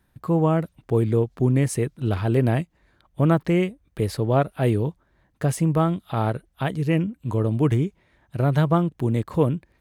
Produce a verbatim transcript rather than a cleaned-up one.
ᱠᱳᱣᱟᱲ ᱯᱳᱭᱞᱳ ᱯᱩᱱᱮ ᱥᱮᱫ ᱞᱟᱦᱟ ᱞᱮᱱᱟᱭ, ᱚᱱᱟᱛᱮ ᱯᱮᱥᱳᱭᱟᱨ ᱟᱭᱳ ᱠᱟᱥᱤᱢᱵᱟᱝ ᱟᱨ ᱟᱡᱨᱮᱱ ᱜᱚᱲᱚᱢ ᱵᱩᱰᱦᱤ ᱨᱟᱫᱷᱟᱵᱟᱝ ᱯᱩᱱᱮ ᱠᱷᱚᱱ